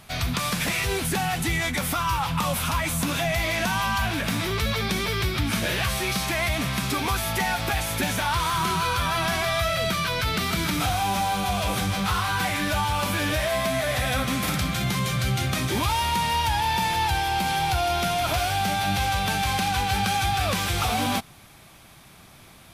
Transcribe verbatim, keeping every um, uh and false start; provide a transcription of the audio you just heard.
Hinter dir Gefahr auf heißen Rädern. Lass sie stehen, du musst der Beste sein. Oh, I love Limp. Oh, oh, oh.